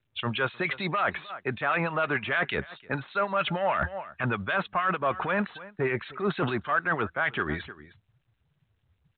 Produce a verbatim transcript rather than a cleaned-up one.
from just sixty bucks, Italian leather jackets, and so much more. And the best part about Quince, they exclusively partner with factories